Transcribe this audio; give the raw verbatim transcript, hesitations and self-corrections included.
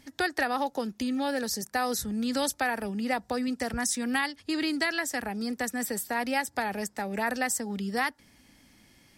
el trabajo continuo de los Estados Unidos para reunir apoyo internacional y brindar las herramientas necesarias para restaurar la seguridad.